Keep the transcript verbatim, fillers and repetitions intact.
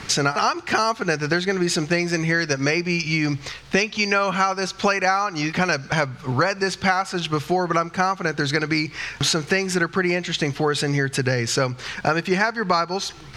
And I'm confident that there's going to be some things in here that maybe you think you know how this played out and you kind of have read this passage before, but I'm confident there's going to be some things that are pretty interesting for us in here today. So um, if you have your Bibles,